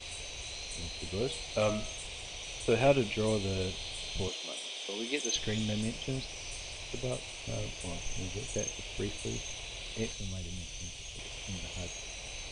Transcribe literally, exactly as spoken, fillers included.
Um, so how to draw the force button. Well, we get the screen dimensions about, uh, well, we get that just briefly. X and Y dimensions in the H U D.